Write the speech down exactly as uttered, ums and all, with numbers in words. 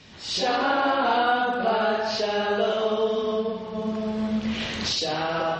Shabbat Shalom. Shabbat